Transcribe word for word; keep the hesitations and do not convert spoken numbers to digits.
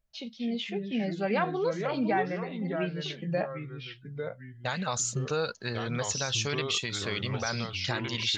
çirkinleşiyor ki mevzular. Yani bu nasıl engellenebilir bir ilişkide? Yani aslında e, mesela şöyle bir şey söyleyeyim. Ben kendi ilişkim